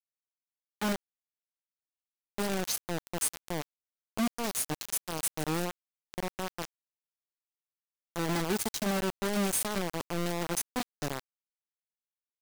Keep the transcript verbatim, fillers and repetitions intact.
на высеченной рукой Нисана и на